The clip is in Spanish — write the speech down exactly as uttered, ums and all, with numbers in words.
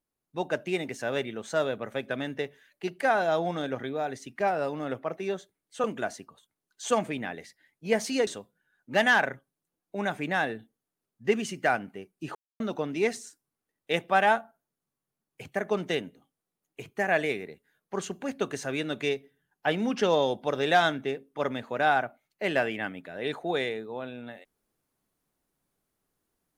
Boca tiene que saber, y lo sabe perfectamente, que cada uno de los rivales y cada uno de los partidos son clásicos, son finales. Y así eso, ganar una final de visitante y jugando con diez es para estar contento, estar alegre. Por supuesto que sabiendo que hay mucho por delante, por mejorar en la dinámica del juego, en